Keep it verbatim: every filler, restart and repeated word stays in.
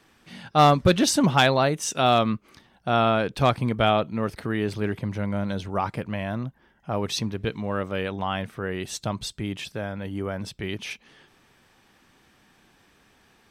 Um, but just some highlights, um, uh, talking about North Korea's leader Kim Jong-un as Rocket Man, uh, which seemed a bit more of a line for a stump speech than a U N speech.